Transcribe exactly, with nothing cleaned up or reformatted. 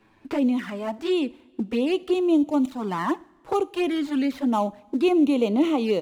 फोथायनो हायादि बे gaming कनसोलआ four के रेजोलिउसनाव game गेलेनो हायो।